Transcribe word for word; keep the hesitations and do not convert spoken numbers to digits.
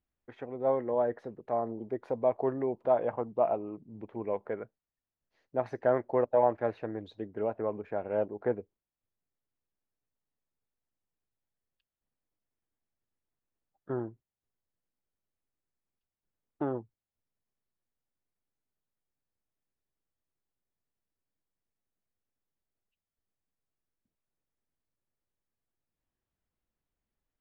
الشغل ده اللي هو هيكسب طبعا، اللي بيكسب بقى كله وبتاع ياخد بقى البطولة وكده. نفس الكلام الكورة طبعا فيها الشامبيونز ليج دلوقتي برضه شغال وكده. مم. مم.